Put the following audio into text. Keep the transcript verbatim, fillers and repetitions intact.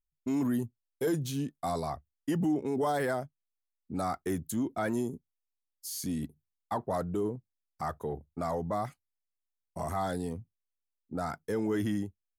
nri eji ala ibu ngwaahịa na etu anyị si akwado akụ na ụba ọha anyị na-enweghị